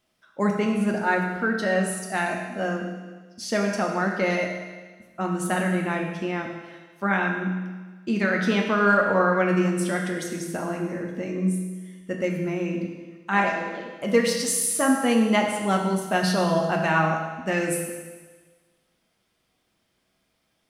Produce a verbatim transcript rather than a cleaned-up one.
or things that I've purchased at the show and tell market on the Saturday night of camp from either a camper or one of the instructors who's selling their things that they've made. I there's just something next level special about those